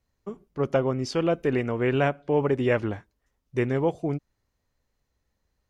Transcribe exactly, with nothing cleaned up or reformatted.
Protagonizó la telenovela "Pobre diabla", de nuevo junto